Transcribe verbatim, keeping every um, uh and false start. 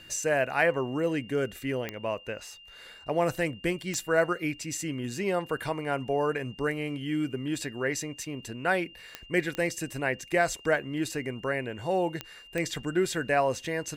said, I have a really good feeling about this. I want to thank Binky's Forever A T C Museum for coming on board and bringing you the Music Racing team tonight. Major thanks to tonight's guests, Brett Music and Brandon Hogue. Thanks to producer Dallas Jansen